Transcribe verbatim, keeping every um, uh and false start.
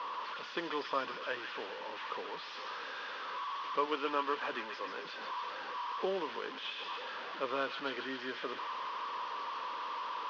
A single-sided A four, of course, but with a number of headings on it, all of which are there to make it easier for the